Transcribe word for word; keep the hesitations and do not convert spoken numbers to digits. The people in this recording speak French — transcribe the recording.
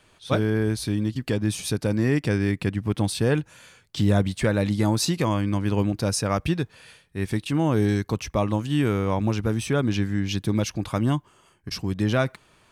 C'est, ouais. c'est une équipe qui a déçu cette année, qui a, des, qui a du potentiel, qui est habituée à la Ligue un aussi, qui a une envie de remonter assez rapide. Et effectivement, et quand tu parles d'envie, euh, alors moi j'ai pas vu celui-là, mais j'ai vu, j'étais au match contre Amiens, et je trouvais déjà